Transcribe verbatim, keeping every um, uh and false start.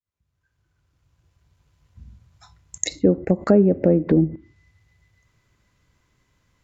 Все, пока я пойду.